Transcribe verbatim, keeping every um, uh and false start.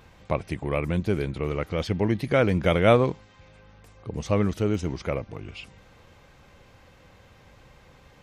particularmente dentro de la clase política, el encargado, como saben ustedes, de buscar apoyos.